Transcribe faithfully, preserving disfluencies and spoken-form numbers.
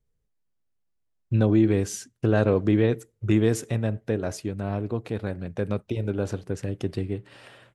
No vives, claro, vives, vives en antelación a algo que realmente no tienes la certeza de que llegue.